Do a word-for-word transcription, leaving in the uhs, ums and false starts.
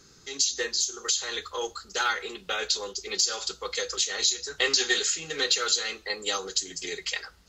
Incidenten zullen waarschijnlijk ook daar in het buitenland in hetzelfde pakket als jij zitten. En ze willen vrienden met jou zijn en jou natuurlijk leren kennen.